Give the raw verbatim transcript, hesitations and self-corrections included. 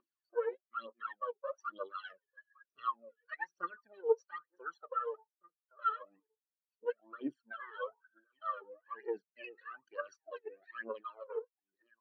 my, my, my books on the line. Um, I guess talk to me, let's talk first about um, like life now, um, or his being podcast, like in handling all of it.